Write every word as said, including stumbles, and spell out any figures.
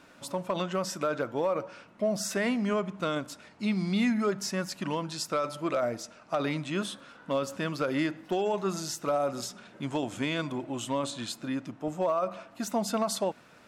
Estamos falando de uma cidade agora com cem mil habitantes e mil e oitocentos quilômetros de estradas rurais. Além disso, nós temos aí todas as estradas envolvendo os nossos distritos e povoados que estão sendo asfaltados.